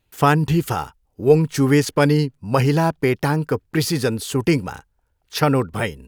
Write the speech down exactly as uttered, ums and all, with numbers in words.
फान्टिफा Wongchuvej पनि महिला petanque precision सुटिङमा छनोट भइन्।